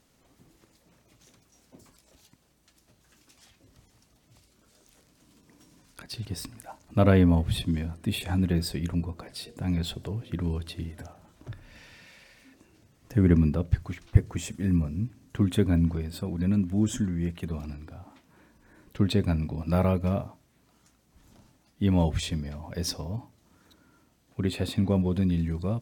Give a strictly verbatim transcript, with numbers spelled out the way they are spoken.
같이 읽겠습니다. 나라의 마옵시며 뜻이 하늘에서 이룬 것 같이 땅에서도 이루어지이다. 대위의 문답 백구십일 문. 둘째 간구에서 우리는 무엇을 위해 기도하는가? 둘째 간구, 나라가 임하옵시며 에서 우리 자신과 모든 인류가